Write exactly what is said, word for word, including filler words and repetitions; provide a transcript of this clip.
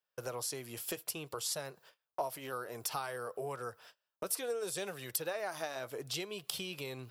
that'll save you fifteen percent off your entire order. Let's get into this interview. Today I have Jimmy Keegan